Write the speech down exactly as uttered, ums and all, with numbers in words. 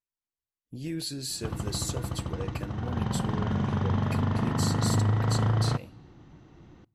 Users of the software can monitor and log complete system activity.